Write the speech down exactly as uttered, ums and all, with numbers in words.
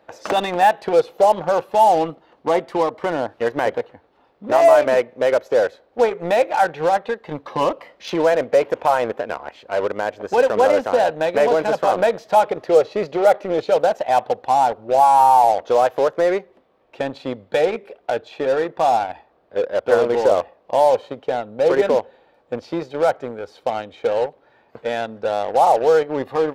sending that to us from her phone right to our printer. Here's Meg. Meg. Not my Meg. Meg upstairs. Wait, Meg, our director, can cook? She went and baked a pie in the... No, I, I would imagine this what, is from What is time. that, Meg? Meg what kind of pie? Meg's talking to us. She's directing the show. That's apple pie. Wow. July fourth, maybe? Can she bake a cherry pie? Uh, apparently oh, so. Oh, she can. Megan, pretty cool. And she's directing this fine show. And, uh, wow, we're, we've heard